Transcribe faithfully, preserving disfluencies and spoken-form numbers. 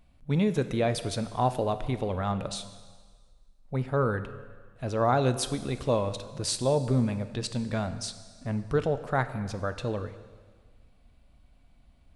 We knew that the ice was in awful upheaval around us. We heard, as our eyelids sweetly closed, the slow booming of distant guns and brittle crackings of artillery.